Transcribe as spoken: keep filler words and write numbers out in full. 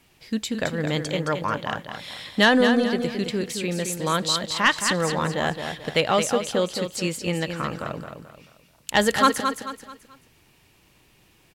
Hutu government in Rwanda. Not only did the Hutu extremists launch attacks in Rwanda, but they also killed Tutsis in the Congo. As a consequence,